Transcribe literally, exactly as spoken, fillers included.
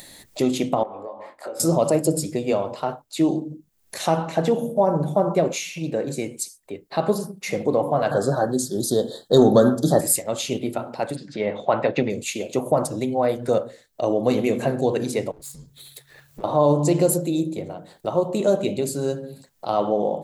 就去报名了。可是哦，在这几个月哦，他就他他就换换掉去的一些景点，他不是全部都换了，可是他就是有一些，哎，我们一开始想要去的地方，他就直接换掉，就没有去了，就换成另外一个呃，我们也没有看过的一些东西。然后这个是第一点啦，然后第二点就是啊、我